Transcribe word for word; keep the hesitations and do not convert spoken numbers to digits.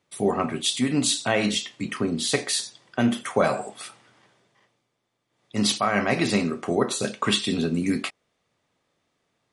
four hundred students aged between six and twelve. Inspire magazine reports that Christians in the U K